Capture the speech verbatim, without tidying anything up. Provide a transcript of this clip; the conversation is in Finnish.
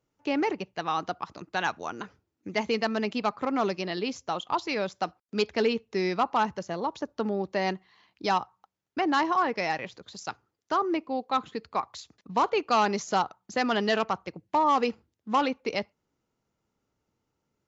merkittävää on tapahtunut tänä vuonna. Me tehtiin tämmöinen kiva kronologinen listaus asioista, mitkä liittyy vapaaehtoiseen lapsettomuuteen, ja mennään ihan aikajärjestyksessä. Tammikuu kaksikymmentäkaksi. Vatikaanissa semmoinen neropatti kuin Paavi valitti, että